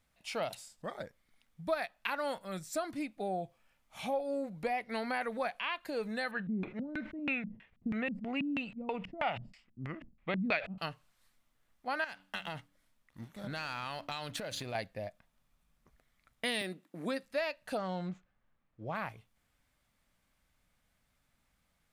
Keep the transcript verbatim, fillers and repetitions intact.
trust. Right. But I don't, uh, some people hold back no matter what. I could have never did one thing to mislead your trust. Mm-hmm. But you like, uh-uh. Why not? Uh-uh. Okay. Nah, I don't, I don't trust you like that. And with that comes, why?